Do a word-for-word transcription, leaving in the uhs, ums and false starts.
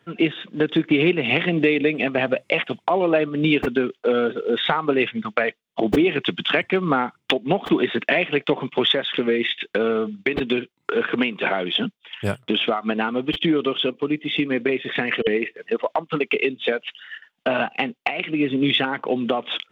is natuurlijk die hele herindeling. En we hebben echt op allerlei manieren de uh, samenleving erbij proberen te betrekken. Maar tot nog toe is het eigenlijk toch een proces geweest uh, binnen de uh, gemeentehuizen. Ja. Dus waar met name bestuurders en politici mee bezig zijn geweest. En heel veel ambtelijke inzet. Uh, en eigenlijk is het nu zaak om dat